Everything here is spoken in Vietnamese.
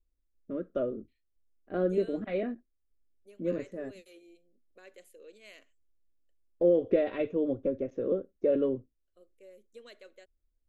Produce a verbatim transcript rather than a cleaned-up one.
nối từ. Ờ, nghe cũng nhưng hay á. nhưng mà Nhưng mà ai thua sao? thì bao trà sữa nha. Ok, ai thua một chầu trà sữa chơi luôn. Ok, nhưng mà chồng trà